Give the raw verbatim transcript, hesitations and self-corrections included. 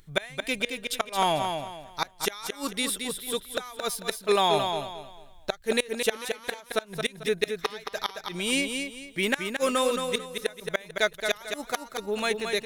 bank गेल छलहुँ आ चारू दिस उत्सुकतावश देखलहुँ, तखने चारिटा संदिग्ध देखाइत आदमी बिना कोनो उद्देश्यक बैंकक चारू कात घुमैत